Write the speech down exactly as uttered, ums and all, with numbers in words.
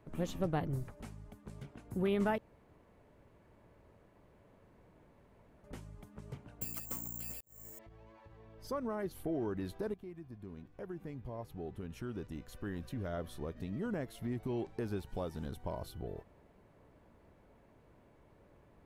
Push of a button. We invite Sunrise Ford is dedicated to doing everything possible to ensure that the experience you have selecting your next vehicle is as pleasant as possible.